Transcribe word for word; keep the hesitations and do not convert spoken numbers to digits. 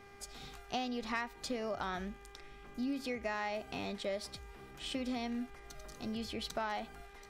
and you'd have to um, use your guy and just shoot him and use your spy.